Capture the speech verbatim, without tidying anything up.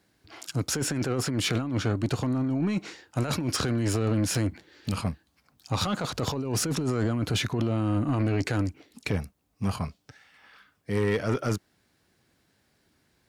על בסיס האינטרסים שלנו, של הביטחון הלאומי, אנחנו צריכים להיזהר עם סין. נכון. אחר כך אתה יכול להוסיף לזה גם את השיקול האמריקני. כן, נכון. אז, אז